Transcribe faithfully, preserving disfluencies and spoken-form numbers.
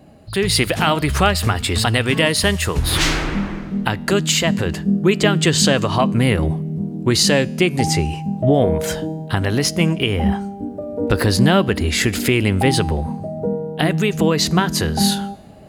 Exclusive Aldi price matches and everyday essentials. At Good Shepherd, we don't just serve a hot meal, we serve dignity, warmth, and a listening ear. Because nobody should feel invisible. Every voice matters.